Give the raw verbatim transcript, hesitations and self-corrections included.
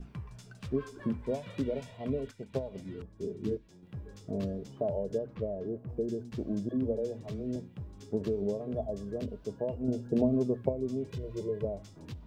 یک پیشرفتی برای همه اتفاق بیفته، یک سعادت و یک خیر سعودی برای همه بزرگواران و عزیزان اتفاق میفته. ما این رو به فال میکنیم و